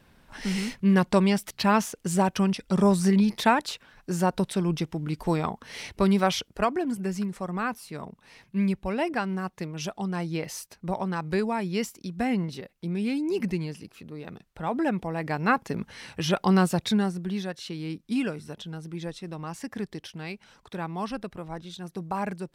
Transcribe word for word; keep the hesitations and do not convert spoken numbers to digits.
Mhm. Natomiast czas zacząć rozliczać za to, co ludzie publikują. Ponieważ problem z dezinformacją nie polega na tym, że ona jest, bo ona była, jest i będzie. I my jej nigdy nie zlikwidujemy. Problem polega na tym, że ona zaczyna zbliżać się, jej ilość zaczyna zbliżać się do masy krytycznej, która może doprowadzić nas do bardzo